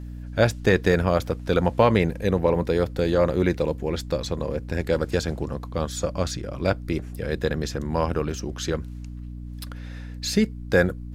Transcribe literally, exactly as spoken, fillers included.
S T T:n haastattelema P A Min edunvalvontajohtaja Jaana Ylitalo puolestaan sanoo, että he käyvät jäsenkunnan kanssa asiaa läpi ja etenemisen mahdollisuuksia. Sitten